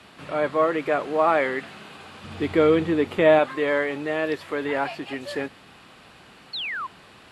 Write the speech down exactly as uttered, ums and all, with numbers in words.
I've already got wired to go into the cab there, and that is for the oxygen sensor.